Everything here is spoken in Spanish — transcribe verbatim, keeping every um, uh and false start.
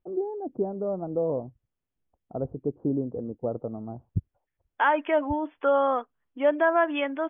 También aquí ando, ando, ahora sí que chilling en mi cuarto nomás. Ay, qué gusto. Yo andaba viendo